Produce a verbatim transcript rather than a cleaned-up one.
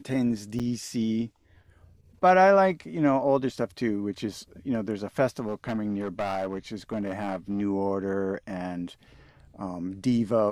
tens D C. But I like, you know, older stuff too, which is, you know, there's a festival coming nearby, which is going to have New Order and um, Devo